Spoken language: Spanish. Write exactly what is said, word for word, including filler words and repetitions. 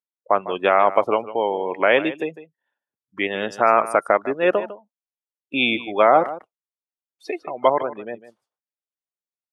Cuando ya pasaron por la élite, vienen a sacar dinero y jugar, sí, a un bajo rendimiento.